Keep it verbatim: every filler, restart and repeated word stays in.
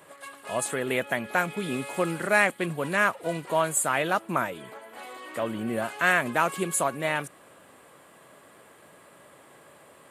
ออสเตรเลียแต่งตั้งผู้หญิงคนแรกเป็นหัวหน้าองค์กรสายลับใหม่เกาหลีเหนืออ้างดาวเทียมสอดแนม